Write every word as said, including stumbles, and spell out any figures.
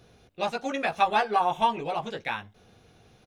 รอสักครู่นี่หมายความว่ารอห้องหรือว่ารอผู้จัดการ